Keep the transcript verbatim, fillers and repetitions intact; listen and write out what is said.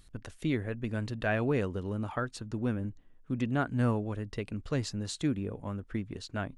But the fear had begun to die away a little in the hearts of the women who did not know what had taken place in the studio on the previous night.